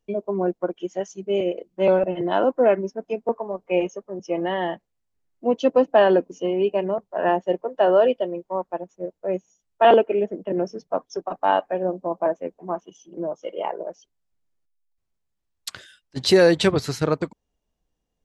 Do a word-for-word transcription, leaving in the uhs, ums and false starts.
entiendo como el por qué es así de, de ordenado, pero al mismo tiempo como que eso funciona mucho pues para lo que se dedica, ¿no? Para ser contador y también como para ser pues, para lo que les entrenó sus pap- su papá, perdón, como para ser como asesino serial o así. De chido, de hecho, pues hace rato